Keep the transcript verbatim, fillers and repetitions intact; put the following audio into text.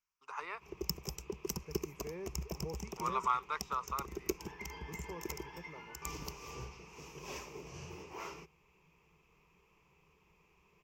ده حقيقة؟ التكييفات هو في ولا ما عندكش اسعار جديدة؟ بص هو التكييفات لا مصر